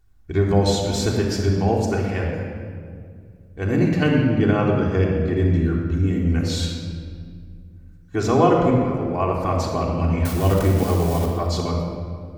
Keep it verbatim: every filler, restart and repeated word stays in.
It involves specifics. It involves the head. And anytime you can get out of the head and get into your beingness, because a lot of people have a lot of thoughts about money, a lot of people have a lot of thoughts about